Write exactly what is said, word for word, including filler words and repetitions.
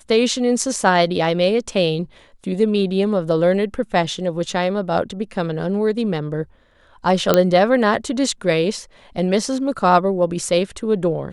station in society I may attain through the medium of the learned profession of which I am about to become an unworthy member, I shall endeavor not to disgrace, and Missus Micawber will be safe to adorn.